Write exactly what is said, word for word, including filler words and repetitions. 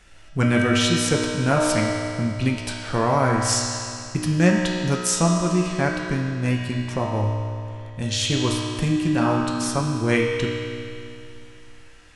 Whenever she said nothing and blinked her eyes, it meant that somebody had been making trouble, and she was thinking out some way to